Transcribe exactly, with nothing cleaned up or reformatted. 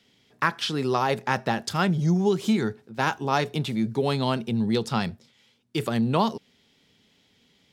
actually live at that time, you will hear that live interview going on in real time. If I'm not